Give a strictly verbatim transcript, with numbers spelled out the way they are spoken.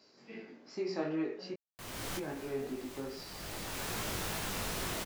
six hundred, three hundred thirty first.